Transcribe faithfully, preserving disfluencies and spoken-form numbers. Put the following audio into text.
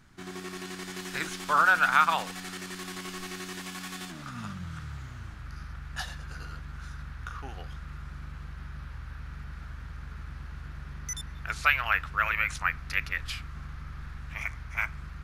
He's burning out. Cool. This thing, like, really makes my dick itch.